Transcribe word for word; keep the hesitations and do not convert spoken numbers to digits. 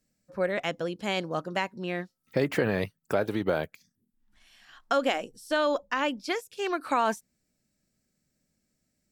reporter at Billy Penn. Welcome back, Amir. Hey, Trenae. Glad to be back. Okay, so I just came across